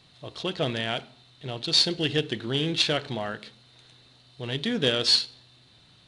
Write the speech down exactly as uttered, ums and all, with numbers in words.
I'll click on that, and I'll just simply hit the green check mark. When I do this,